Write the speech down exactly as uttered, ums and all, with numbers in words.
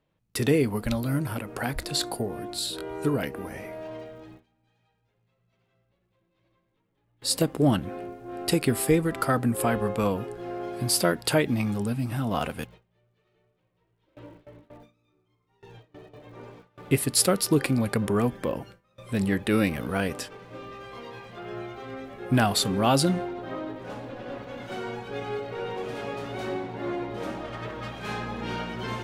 Today we're going to learn how to practice chords the right way. Step one. Take your favorite carbon fiber bow and start tightening the living hell out of it. If it starts looking like a Baroque bow, then you're doing it right. Now some rosin,